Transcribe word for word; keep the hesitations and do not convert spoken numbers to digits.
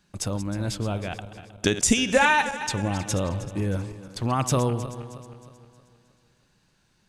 Toronto, man, that's who I got. The T-Dot? Toronto, yeah. Toronto.